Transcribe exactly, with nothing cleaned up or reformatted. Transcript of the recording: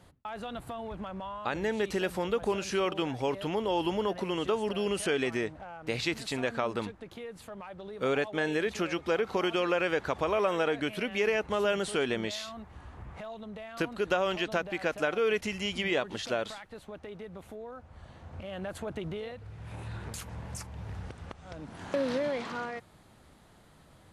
Annemle telefonda konuşuyordum. Hortumun oğlumun okulunu da vurduğunu söyledi. Dehşet içinde kaldım. Öğretmenleri çocukları koridorlara ve kapalı alanlara götürüp yere yatmalarını söylemiş. Tıpkı daha önce tatbikatlarda öğretildiği gibi yapmışlar.